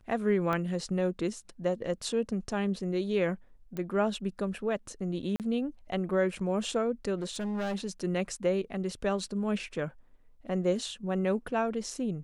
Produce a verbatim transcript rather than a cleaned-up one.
Everyone has noticed that at certain times in the year, the grass becomes wet in the evening and grows more so till the sun rises the next day and dispels the moisture, and this when no cloud is seen.